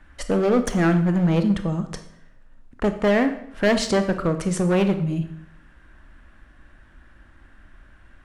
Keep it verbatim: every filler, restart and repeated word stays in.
to the little town where the maiden dwelt, but there fresh difficulties awaited me.